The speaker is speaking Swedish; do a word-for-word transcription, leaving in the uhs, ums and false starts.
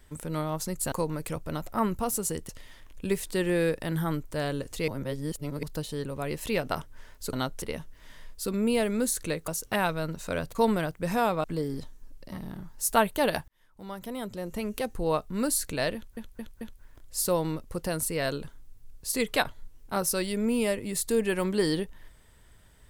För några avsnitt sen kommer kroppen att anpassa sig. Lyfter du en hantel tre gånger med gissning och åtta kilo varje fredag så kan att det. Så mer muskler krävs även för att kommer att behöva bli eh, starkare. Och man kan egentligen tänka på muskler som potentiell styrka. Alltså ju mer, ju större de blir